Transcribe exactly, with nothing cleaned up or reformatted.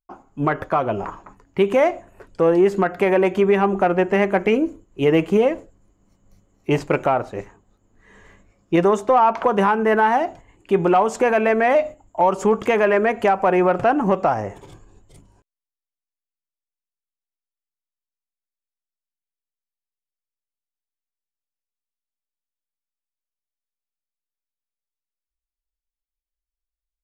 मटका गला। ठीक है, तो इस मटके गले की भी हम कर देते हैं कटिंग। ये देखिए इस प्रकार से। ये दोस्तों आपको ध्यान देना है कि ब्लाउज के गले में और सूट के गले में क्या परिवर्तन होता है।